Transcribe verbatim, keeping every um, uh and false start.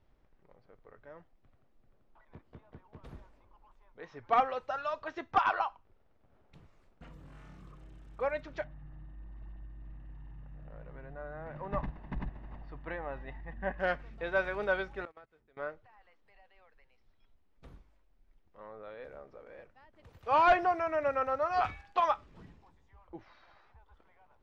Vamos a ver por acá. ¡Ese Pablo está loco! ¡Ese Pablo! ¡Corre, chucha! A ver, a ver, nada, nada. ¡Uno! Suprema, sí. Es la segunda vez que lo mata este man. Vamos a ver, vamos a ver. ¡Ay, no, no, no, no, no, no, no! ¡Toma! Uf.